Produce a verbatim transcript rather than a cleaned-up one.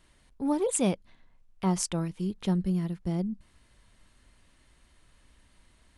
"What is it?" asked Dorothy, jumping out of bed.